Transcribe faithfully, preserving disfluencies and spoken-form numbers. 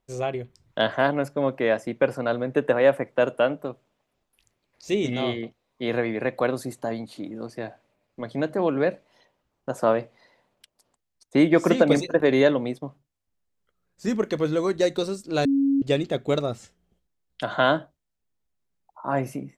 necesario. Ajá, no es como que así personalmente te vaya a afectar tanto. Sí, no. Y, y revivir recuerdos sí está bien chido, o sea, imagínate volver, la suave. Sí, yo creo Sí, pues también sí, preferiría lo mismo. sí, porque pues luego ya hay cosas, la ya ni te acuerdas. Ajá. Ay, sí.